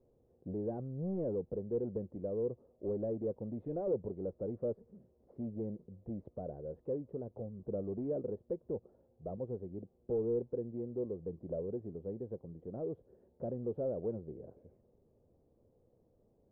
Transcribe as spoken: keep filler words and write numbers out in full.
le da miedo prender el ventilador o el aire acondicionado porque las tarifas siguen disparadas. ¿Qué ha dicho la Contraloría al respecto? ¿Vamos a seguir poder prendiendo los ventiladores y los aires acondicionados? Karen Lozada, buenos días.